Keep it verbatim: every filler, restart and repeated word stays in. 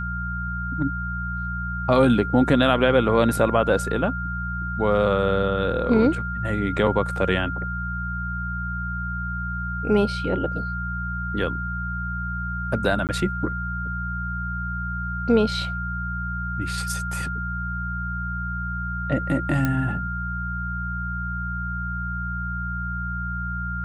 هقول لك ممكن نلعب لعبة اللي هو نسأل بعض أسئلة و... مم. ونشوف مين هيجاوب أكتر يعني. ماشي، يلا بينا. يلا أبدأ أنا، ماشي. ماشي. ماشي يا ستي. آه آه آه.